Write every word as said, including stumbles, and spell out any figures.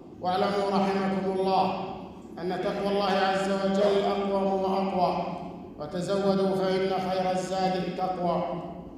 واعلموا رحمكم الله أن تقوى الله عز وجل أقوم وأقوى، وتزودوا فإن خير الزاد التقوى.